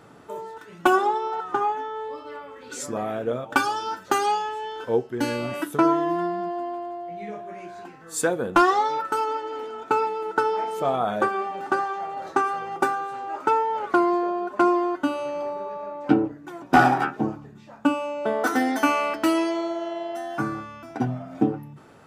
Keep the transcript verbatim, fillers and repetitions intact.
Slide up, open three, seven, five,